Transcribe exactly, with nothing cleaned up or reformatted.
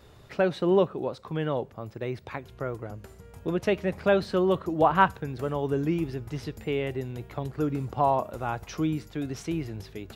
Closer look at what's coming up on today's packed programme. We'll be taking a closer look at what happens when all the leaves have disappeared in the concluding part of our Trees Through the Seasons feature.